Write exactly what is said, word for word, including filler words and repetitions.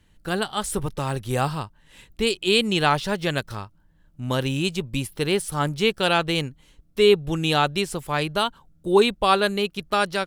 कल्ल अस्पताल गेआ हा ते एह् निराशाजनक हा। मरीज बिस्तरे सांझे करा दे न ते बुनियादी सफाई दा कोई पालन नेईं कीता जा करदा ऐ।